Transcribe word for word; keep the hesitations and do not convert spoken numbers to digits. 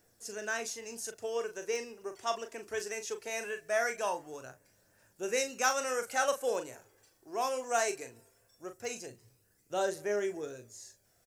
to the nation in support of the then Republican presidential candidate Barry Goldwater, the then Governor of California, Ronald Reagan, repeated those very words.